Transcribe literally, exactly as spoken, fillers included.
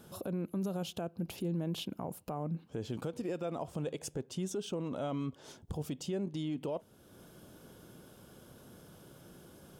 in unserer Stadt mit vielen Menschen aufbauen. Sehr schön. Könntet ihr dann auch von der Expertise schon ähm, profitieren, die dort